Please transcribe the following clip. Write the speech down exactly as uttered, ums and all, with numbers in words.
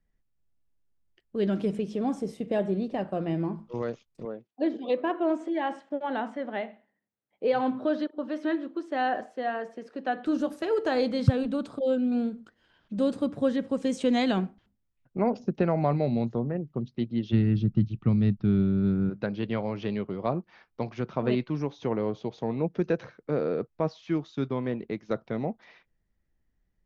Oui, donc effectivement, c'est super délicat quand même, hein. Ouais, ouais. Oui, je n'aurais pas pensé à ce point-là, c'est vrai. Et en projet professionnel, du coup, c'est c'est- c'est ce que tu as toujours fait ou tu as déjà eu d'autres euh, d'autres projets professionnels? Non, c'était normalement mon domaine. Comme je t'ai dit, j'ai, j'étais diplômé de, d'ingénieur en génie rural. Donc, je Oui. travaillais toujours sur les ressources en eau, peut-être euh, pas sur ce domaine exactement,